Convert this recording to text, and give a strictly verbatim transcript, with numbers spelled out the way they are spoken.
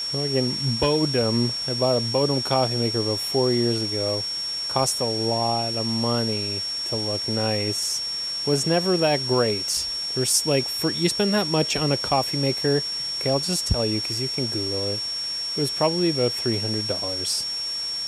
Well, again, Bodum. I bought a Bodum coffee maker about four years ago. Cost a lot of money to look nice. Was never that great. There's like, for you spend that much on a coffee maker. Okay, I'll just tell you because you can Google it. It was probably about three hundred dollars.